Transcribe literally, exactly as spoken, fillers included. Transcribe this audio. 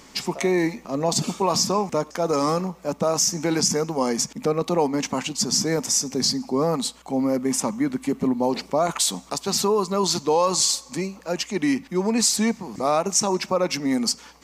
Porque a nossa população, tá, cada ano, está se envelhecendo mais. Então, naturalmente, a partir de sessenta, sessenta e cinco anos, como é bem sabido aqui pelo mal de Parkinson, as pessoas, né, os idosos, vêm adquirir. E o município, a área de saúde de Pará de Minas,